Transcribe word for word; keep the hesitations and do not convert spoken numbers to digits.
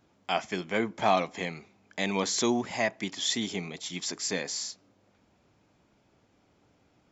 I feel very proud of him and was so happy to see him achieve success.